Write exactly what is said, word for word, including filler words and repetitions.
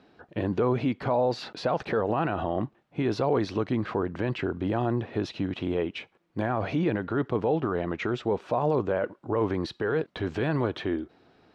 And though he calls South Carolina home, he is always looking for adventure beyond his Q T H. Now he and a group of older amateurs will follow that roving spirit to Vanuatu.